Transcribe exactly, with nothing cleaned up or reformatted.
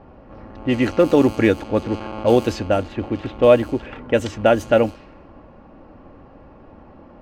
de vir tanto a Ouro Preto quanto a outras cidades do circuito histórico, que essas cidades estarão